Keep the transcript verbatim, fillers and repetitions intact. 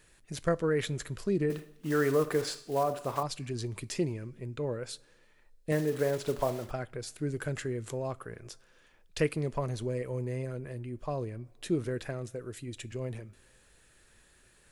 His preparations completed, Eurylochus lodged the hostages in Cutinium, in Doris, and advanced upon Naupactus through the country of the Locrians, taking upon his way Oeneon and Eupalium, two of their towns that refused to join him.